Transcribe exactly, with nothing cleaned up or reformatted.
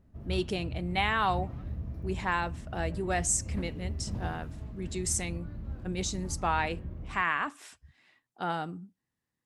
making. And now we have a U S commitment of reducing emissions by half um,